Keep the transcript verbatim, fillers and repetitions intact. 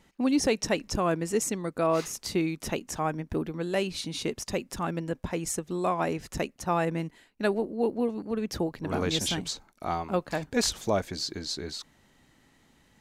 When you say take time, is this in regards to take time in building relationships, take time in the pace of life, take time in, you know, what what, what are we talking about? Relationships. Um, okay. Pace of life is, is, is